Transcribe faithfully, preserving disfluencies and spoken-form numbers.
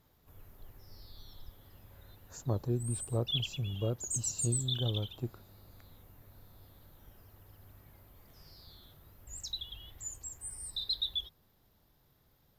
смотреть бесплатно синдбад и семь галактик.